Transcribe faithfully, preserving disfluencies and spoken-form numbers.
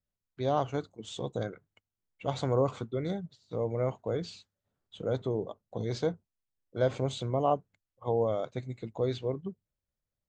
بيلعب شوية كورسات يعني. مش أحسن مراوغ في الدنيا بس هو مراوغ كويس. سرعته كويسة. لعب في نص الملعب. هو تكنيكال كويس برضو.